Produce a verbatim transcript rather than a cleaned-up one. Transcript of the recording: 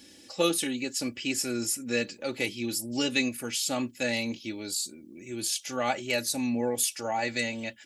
closer, you get some pieces that, okay, he was living for something. He was, he was stri- he had some moral striving.